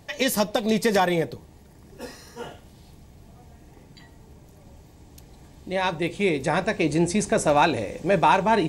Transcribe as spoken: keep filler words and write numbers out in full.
इस हद तक नीचे जा रही हैं तो नहीं। आप देखिए, जहां तक एजेंसीज का सवाल है, मैं बार बार